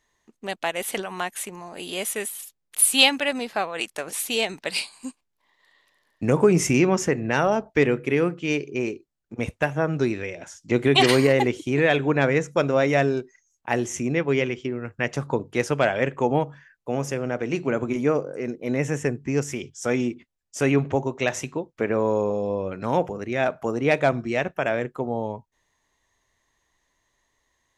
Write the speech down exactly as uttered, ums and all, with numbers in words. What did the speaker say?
Me parece lo máximo y ese es siempre mi favorito, siempre. No coincidimos en nada, pero creo que eh, me estás dando ideas. Yo creo que voy a elegir alguna vez cuando vaya al, al cine, voy a elegir unos nachos con queso para ver cómo, cómo se ve una película, porque yo en, en ese sentido sí, soy, soy un poco clásico, pero no, podría, podría cambiar para ver cómo,